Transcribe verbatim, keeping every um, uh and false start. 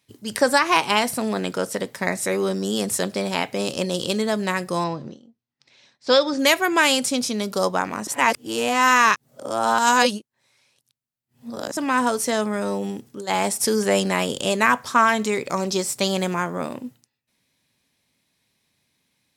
because I had asked someone to go to the concert with me and something happened and they ended up not going with me. So it was never my intention to go by myself. Yeah. Uh, I was in my hotel room last Tuesday night and I pondered on just staying in my room.